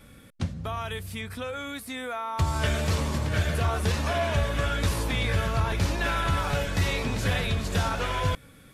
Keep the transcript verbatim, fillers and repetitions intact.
But if you close your eyes, does it almost feel like nothing changed at all?